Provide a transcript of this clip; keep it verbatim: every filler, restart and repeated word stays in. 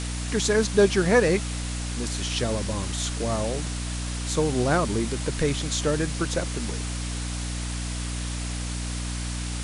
Doctor says, does your head ache? Missus Shallowbaum squalled, so loudly that the patient started perceptibly.